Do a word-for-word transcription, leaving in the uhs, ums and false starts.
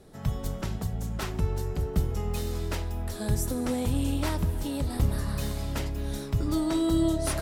'Cause the way I feel I might lose